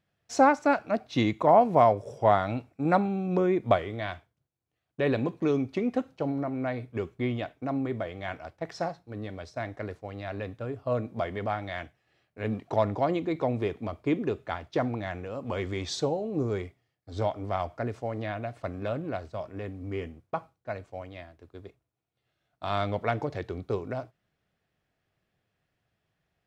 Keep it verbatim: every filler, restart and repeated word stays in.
Texas á, nó chỉ có vào khoảng năm mươi bảy nghìn. Đây là mức lương chính thức trong năm nay được ghi nhận năm mươi bảy nghìn ở Texas, nhưng mà sang California lên tới hơn bảy mươi ba nghìn. Còn có những cái công việc mà kiếm được cả trăm ngàn nữa, bởi vì số người dọn vào California đã phần lớn là dọn lên miền Bắc California, thưa quý vị. À, Ngọc Lan có thể tưởng tượng đó,